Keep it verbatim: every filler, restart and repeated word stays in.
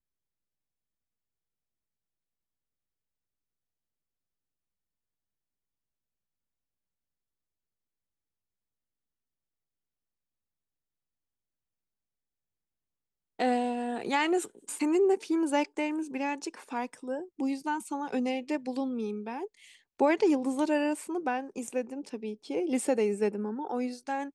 Ee, Yani seninle film zevklerimiz birazcık farklı. Bu yüzden sana öneride bulunmayayım ben. Bu arada Yıldızlar Arası'nı ben izledim tabii ki. Lisede izledim ama. O yüzden